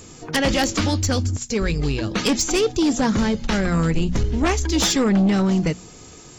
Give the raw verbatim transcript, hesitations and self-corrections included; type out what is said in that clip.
an adjustable tilt steering wheel. If safety is a high priority, rest assured knowing that